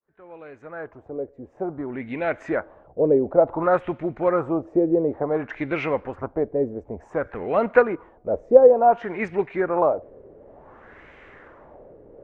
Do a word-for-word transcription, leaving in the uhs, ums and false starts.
Uvjetovala je za najjaču selekciju Srbije u Ligi nacija. Ona je u kratkom nastupu u porazu od Sjedinjenih Američkih Država posle pet neizvesnih setova u Antali na sjajan način izblokirala